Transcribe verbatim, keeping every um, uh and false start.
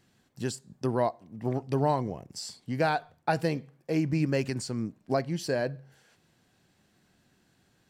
just the wrong, the wrong ones. You got, I think, A B making some, like you said,